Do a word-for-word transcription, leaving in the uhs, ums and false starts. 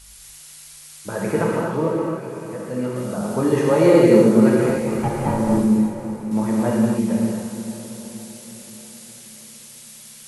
بعد كده حطوا لك الحته دي بقى كل شويه يزودوا لك مهمات جديده.